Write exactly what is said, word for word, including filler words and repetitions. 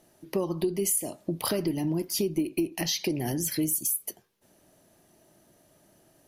Le port d'Odessa, où près de la moitié des et ashkénazes résistent.